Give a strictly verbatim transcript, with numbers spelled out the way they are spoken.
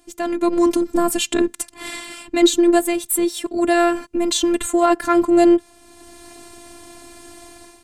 sich dann über Mund und Nase stülpt. Menschen über sechzig oder Menschen mit Vorerkrankungen